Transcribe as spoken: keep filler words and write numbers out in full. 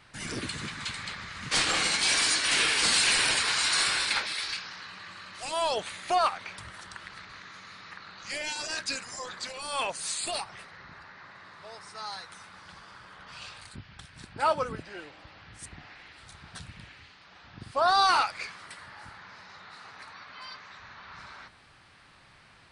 Oh, fuck! Yeah, that didn't work too. Oh, fuck! Both sides. Now what do we do? Fuck!